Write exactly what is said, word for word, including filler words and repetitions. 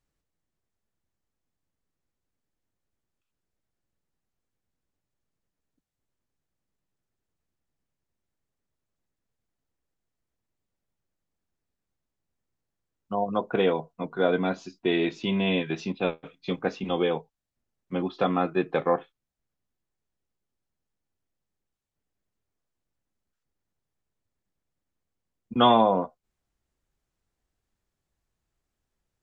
No, no creo, no creo. Además, este cine de ciencia ficción casi no veo. Me gusta más de terror. No,